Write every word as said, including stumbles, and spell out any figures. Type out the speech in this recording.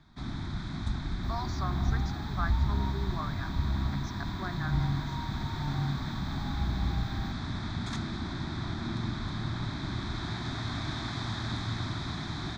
All songs written by Tom Lee Warrior, except where noted.